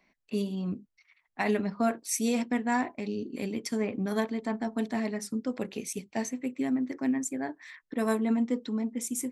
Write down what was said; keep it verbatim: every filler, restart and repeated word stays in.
Y a lo mejor sí es verdad el, el hecho de no darle tantas vueltas al asunto, porque si estás efectivamente con ansiedad, probablemente tu mente sí se